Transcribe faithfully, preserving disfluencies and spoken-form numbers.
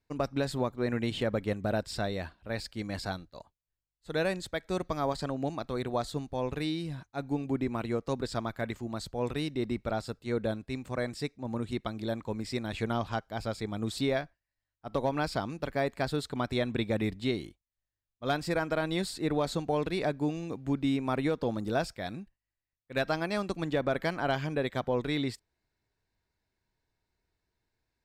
empat belas waktu Indonesia bagian Barat, saya Reski Mesanto. Saudara Inspektur Pengawasan Umum atau Irwasum Polri Agung Budi Marioto bersama Kadif Humas Polri Dedi Prasetyo dan tim forensik memenuhi panggilan Komisi Nasional Hak Asasi Manusia atau Komnas H A M terkait kasus kematian Brigadir J. Melansir Antara News, Irwasum Polri Agung Budi Marioto menjelaskan, kedatangannya untuk menjabarkan arahan dari Kapolri Listio